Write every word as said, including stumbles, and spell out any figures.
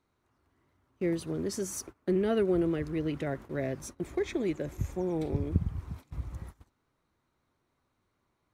Here's one. This is another one of my really dark reds. Unfortunately, the phone